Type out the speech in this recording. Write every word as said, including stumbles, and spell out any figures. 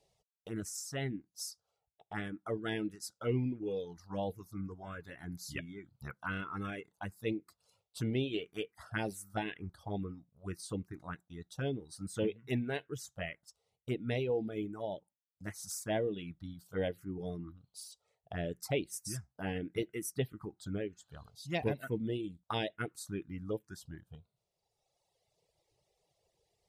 in a sense, um, around its own world rather than the wider M C U. Yep. Yep. Uh, and I, I think, to me, it, it has that in common with something like the Eternals. And so, mm-hmm. in that respect, it may or may not necessarily be for everyone's uh, tastes. Yeah. Um, it, it's difficult to know, to be honest. Yeah, but and, for me, I absolutely love this movie.